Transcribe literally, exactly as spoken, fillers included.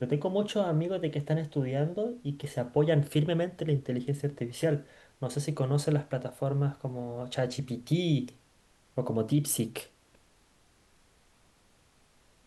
Yo tengo muchos amigos de que están estudiando y que se apoyan firmemente en la inteligencia artificial. No sé si conocen las plataformas como ChatGPT o como DeepSeek.